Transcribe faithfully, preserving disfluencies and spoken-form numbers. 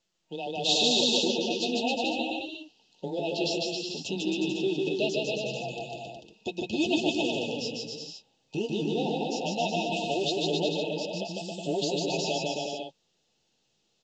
Will I just see what makes me happy? Or will I just continue with food that doesn't make me happy? But the beautiful thing is, then you realize I'm not being forced into what I'm forcing myself